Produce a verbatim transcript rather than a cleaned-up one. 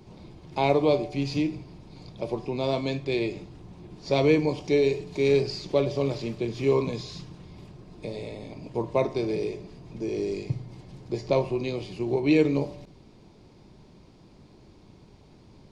ardua, difícil. Afortunadamente sabemos que, que es, cuáles son las intenciones eh, por parte de, de, de Estados Unidos y su gobierno.